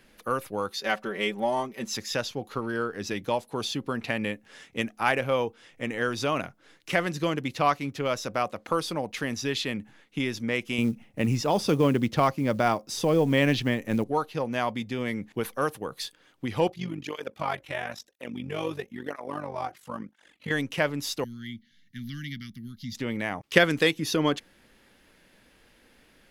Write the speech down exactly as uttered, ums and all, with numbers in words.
Earthworks after a long and successful career as a golf course superintendent in Idaho and Arizona. Kevin's going to be talking to us about the personal transition he is making, and he's also going to be talking about soil management and the work he'll now be doing with Earthworks. We hope you enjoy the podcast, and we know that you're going to learn a lot from hearing Kevin's story and learning about the work he's doing now. Kevin, thank you so much.